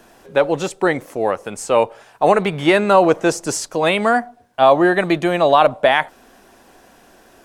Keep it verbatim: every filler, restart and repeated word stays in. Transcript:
that we'll just bring forth. And so I want to begin, though, with this disclaimer. Uh, we're going to be doing a lot of back